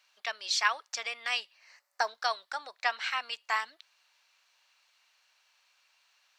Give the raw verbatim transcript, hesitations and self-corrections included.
hai không một sáu cho đến nay, tổng cộng có một trăm hai mươi tám